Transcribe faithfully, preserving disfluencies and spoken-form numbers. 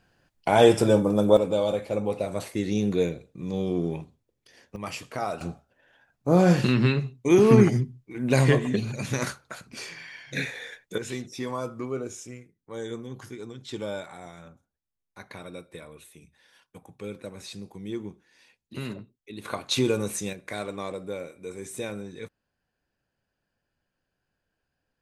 Ah, eu tô lembrando agora da hora que ela botava a seringa no, no machucado. Ai, Uhum. ui, dava. Eu sentia uma dor assim, mas eu não consegui, eu não tiro a, a, a cara da tela, assim. Meu companheiro tava assistindo comigo, ele ficava, Hum. ele ficava tirando assim a cara na hora da, dessas cenas.